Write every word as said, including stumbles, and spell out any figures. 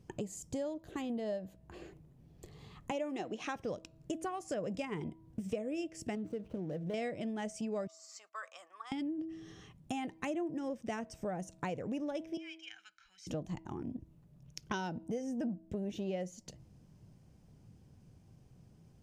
I still kind of, I don't know. We have to look. It's also, again, very expensive to live there unless you are super inland. And I don't know if that's for us either. We like the idea of a coastal town. Um, this is the bougiest